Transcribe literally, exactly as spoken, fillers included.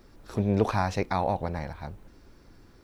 คุณลูกค้าเช็คเอาท์ออกวันไหนล่ะครับ